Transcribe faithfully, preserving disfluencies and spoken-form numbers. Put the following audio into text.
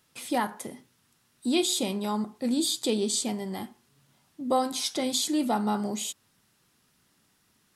Kwiaty. Jesienią liście jesienne. Bądź szczęśliwa, mamuś.